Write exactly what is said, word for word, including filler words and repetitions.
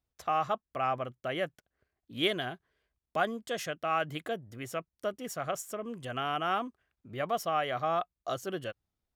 व्यवस्थाः प्रावर्तयत्, येन पञ्चशताधिकद्विसप्ततिसहस्रं जनानां व्यवसायः असृजत्।